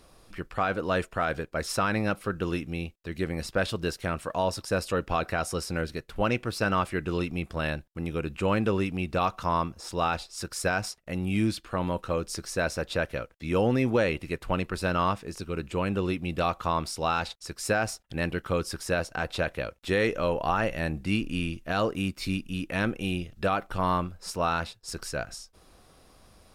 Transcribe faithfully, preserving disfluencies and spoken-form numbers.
your private life private by signing up for Delete Me. They're giving a special discount for all Success Story podcast listeners. Get twenty percent off your Delete Me plan when you go to joindeleteme.com slash success and use promo code success at checkout. The only way to get twenty percent off is to go to joindeleteme.com slash success and enter code success at checkout. J-O-I-N-D-E-L-E-T-E-M-E dot com slash success.